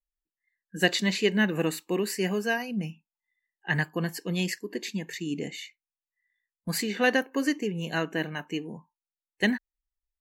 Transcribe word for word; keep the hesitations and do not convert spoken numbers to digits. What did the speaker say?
Začneš jednat v rozporu s jeho zájmy a nakonec o něj skutečně přijdeš. Musíš hledat pozitivní alternativu. Ten